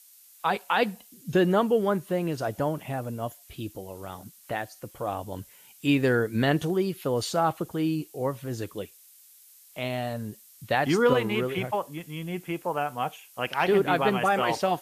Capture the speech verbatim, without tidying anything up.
I, I, the number one thing is I don't have enough people around. That's the problem, either mentally, philosophically, or physically. And that's you really need really people. You, you need people that much. Like I Dude, can be I've by been myself. by myself